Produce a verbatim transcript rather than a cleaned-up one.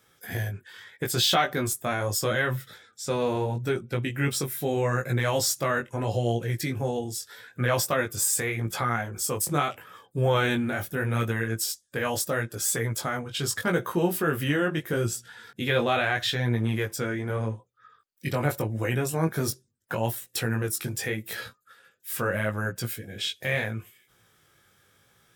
and it's a shotgun style. So every, so there, there'll be groups of four, and they all start on a hole, eighteen holes, and they all start at the same time. So it's not one after another. It's they all start at the same time, which is kind of cool for a viewer because you get a lot of action, and you get to, you know, you don't have to wait as long because golf tournaments can take forever to finish. And